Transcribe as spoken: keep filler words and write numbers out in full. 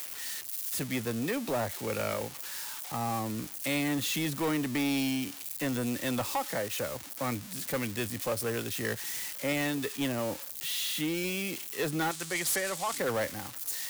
to be the new Black Widow, um, and she's going to be in the in the Hawkeye show on coming to Disney Plus later this year. And you know, she is not the biggest fan of Hawkeye right now.